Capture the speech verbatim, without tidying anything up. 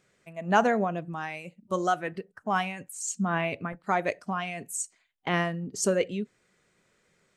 Another one of my beloved clients, my, my private clients, and so that you